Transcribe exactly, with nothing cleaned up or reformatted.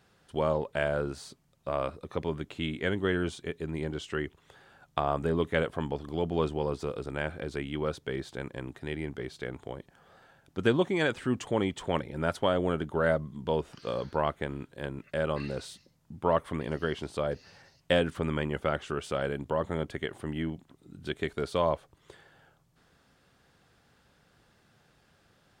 as well as uh, a couple of the key integrators in the industry. Um, they look at it from both a global as well as a, as a, as a U S-based and, and Canadian-based standpoint. But they're looking at it through twenty twenty, and that's why I wanted to grab both uh, Brock and, and Ed on this. Brock from the integration side, Ed from the manufacturer side. And Brock, I'm going to take it from you to kick this off.